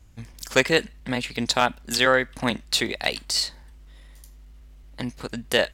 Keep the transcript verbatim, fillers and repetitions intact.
click it, make sure you can type zero point two eight and put the depth